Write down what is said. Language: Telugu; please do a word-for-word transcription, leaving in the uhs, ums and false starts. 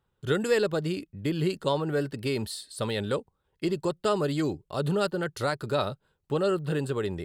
రెండువేల పది ఢిల్లీ కామన్వెల్త్ గేమ్స్ సమయంలో ఇది కొత్త మరియు అధునాతన ట్రాక్గా పునరుద్ధరించబడింది.